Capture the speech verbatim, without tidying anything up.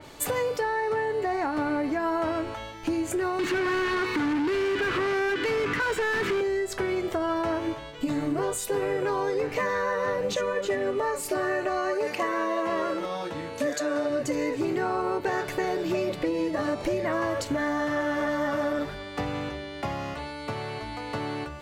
They die when they are young. He's known throughout the neighborhood because of his green thumb. You must learn all you can, George, you must learn all you can. Little did he know back then he'd be the Peanut Man.